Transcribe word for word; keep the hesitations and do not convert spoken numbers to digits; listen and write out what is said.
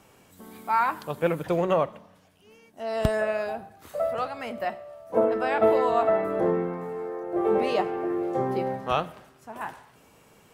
Va? Vad spelar du för tonart? Uh, fråga mig inte. Jag börjar på B, typ. Va? Så här.